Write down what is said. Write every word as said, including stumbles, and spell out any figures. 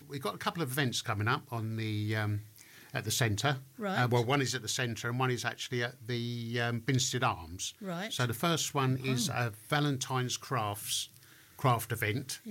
We've got a couple of events coming up on the um, at the centre. Right. Uh, well, one is at the centre and one is actually at the um, Binstead Arms. Right. So the first one is oh. a Valentine's Crafts craft event.